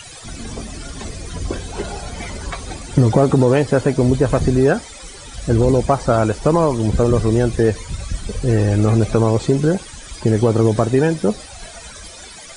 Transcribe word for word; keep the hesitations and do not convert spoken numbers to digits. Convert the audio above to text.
Lo cual, como ven, se hace con mucha facilidad. El bolo pasa al estómago, como saben los rumiantes, eh, no es un estómago simple, tiene cuatro compartimentos.